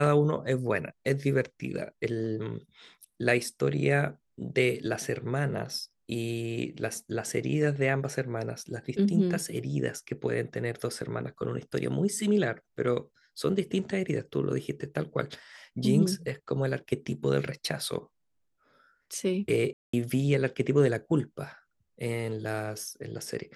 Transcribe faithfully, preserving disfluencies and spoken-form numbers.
uno es buena, es divertida. El, la historia de las hermanas y las, las heridas de ambas hermanas, las distintas Ujú. heridas que pueden tener dos hermanas con una historia muy similar, pero son distintas heridas, tú lo dijiste tal cual. Ujú. Jinx es como el arquetipo del rechazo Sí. eh, y Vi el arquetipo de la culpa en las, en la serie.